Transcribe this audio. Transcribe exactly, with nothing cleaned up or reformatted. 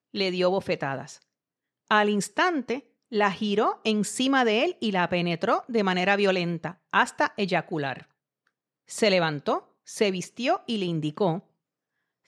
le dio bofetadas. Al instante, la giró encima de él y la penetró de manera violenta, hasta eyacular. Se levantó, se vistió y le indicó: